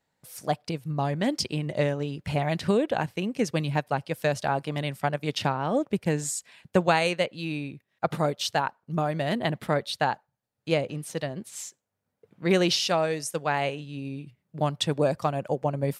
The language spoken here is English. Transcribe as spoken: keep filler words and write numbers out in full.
reflective moment in early parenthood, I think, is when you have like your first argument in front of your child, because the way that you approach that moment and approach that, yeah, incidents really shows the way you want to work on it or want to move